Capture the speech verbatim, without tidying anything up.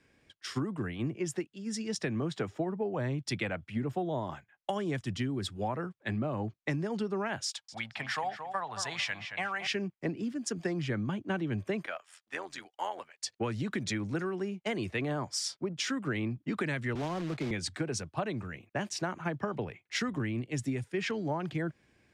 TruGreen is the easiest and most affordable way to get a beautiful lawn. All you have to do is water and mow, and they'll do the rest. Weed control, fertilization, aeration, and even some things you might not even think of. They'll do all of it, while you can do literally anything else. With TruGreen, you can have your lawn looking as good as a putting green. That's not hyperbole. TruGreen is the official lawn care